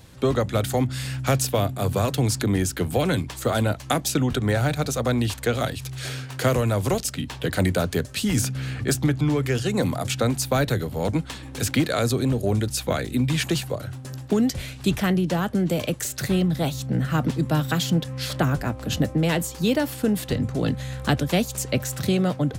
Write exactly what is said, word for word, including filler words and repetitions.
Bürgerplattform hat zwar erwartungsgemäß gewonnen, für eine absolute Mehrheit hat es aber nicht gereicht. Karol Nawrocki, der Kandidat der PiS, ist mit nur geringem Abstand Zweiter geworden. Es geht also in Runde zwei in die Stichwahl. Und die Kandidaten der Extremrechten haben überraschend stark abgeschnitten. Mehr als jeder Fünfte in Polen hat rechtsextreme und